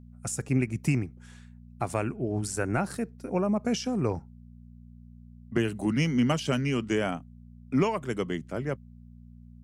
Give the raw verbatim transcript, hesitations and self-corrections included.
עסקים לגיטימיים. אבל הוא זנח את עולם הפשע? לא. בארגונים, ממה שאני יודע, לא רק לגבי איטליה,